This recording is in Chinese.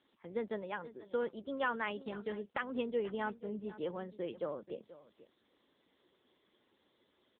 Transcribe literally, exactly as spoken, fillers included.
很认真的样子，说一定要那一天，就是当天就一定要登记结婚，所以就点。